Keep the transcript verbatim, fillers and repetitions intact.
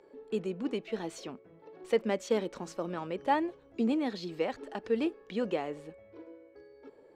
et des boues d'épuration. Cette matière est transformée en méthane, une énergie verte appelée biogaz.